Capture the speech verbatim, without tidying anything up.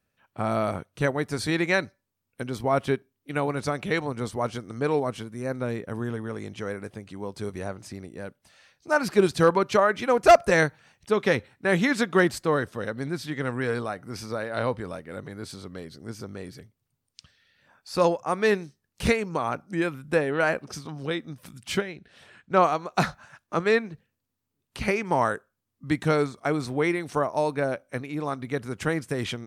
Uh, can't wait to see it again and just watch it, you know, when it's on cable and just watch it in the middle, watch it at the end. I, I really, really enjoyed it. I think you will too if you haven't seen it yet. It's not as good as Turbocharged. You know, it's up there. It's okay. Now, here's a great story for you. I mean, this you're going to really like. This is, I, I hope you like it. I mean, this is amazing. This is amazing. So I'm in Kmart the other day, right? Because I'm waiting for the train. No, I'm I'm in Kmart because I was waiting for Olga and Elon to get to the train station